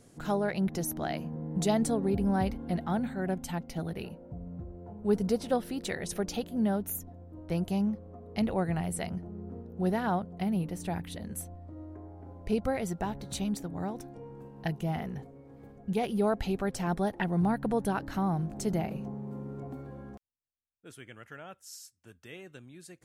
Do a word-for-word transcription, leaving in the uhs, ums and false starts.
color ink display, gentle reading light, and unheard of tactility. With digital features for taking notes, thinking, and organizing, without any distractions. Paper is about to change the world again. Get your paper tablet at remarkable dot com today. This week in Retronauts, the day the music